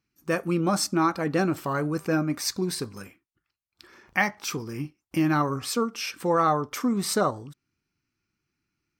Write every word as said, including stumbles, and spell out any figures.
that we must not identify with them exclusively. Actually, in our search for our true selves,